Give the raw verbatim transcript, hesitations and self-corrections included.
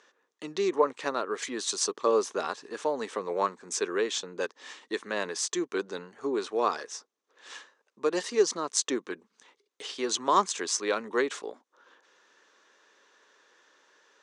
Indeed, one cannot refuse to suppose that, if only from the one consideration that if man is stupid, then who is wise? But if he is not stupid, he is monstrously ungrateful.